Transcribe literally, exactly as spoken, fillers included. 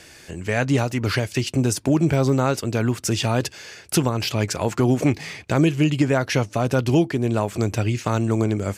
Verdi hat die Beschäftigten des Bodenpersonals und der Luftsicherheit zu Warnstreiks aufgerufen. Damit will die Gewerkschaft weiter Druck in den laufenden Tarifverhandlungen im öffentlichen